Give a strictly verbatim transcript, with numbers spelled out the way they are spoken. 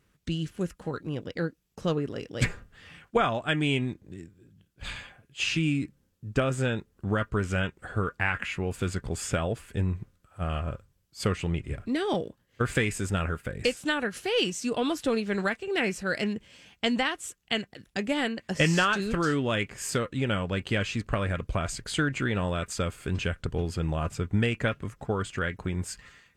beef with Courtney or Khloe lately? Well, I mean, she doesn't represent her actual physical self in uh, social media. No. Her face is not her face. It's not her face. You almost don't even recognize her. And and that's, and again, astute. And not through like, so you know, like, yeah, she's probably had a plastic surgery and all that stuff, injectables and lots of makeup. Of course, drag queens